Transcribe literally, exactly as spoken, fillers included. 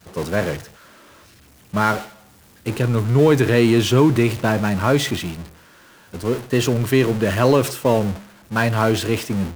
dat werkt. Maar ik heb nog nooit reeën zo dicht bij mijn huis gezien. Het, het is ongeveer op de helft van mijn huis richting het